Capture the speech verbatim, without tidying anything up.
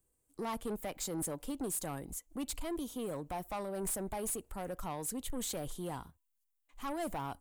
like infections or kidney stones, which can be healed by following some basic protocols which we'll share here. However,